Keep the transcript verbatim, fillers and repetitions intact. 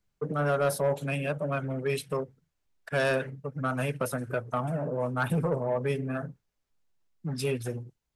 उतना ज्यादा शौक नहीं है, तो मैं मूवीज तो खैर उतना नहीं पसंद करता हूँ, और ना ही वो हॉबी में। जी जी।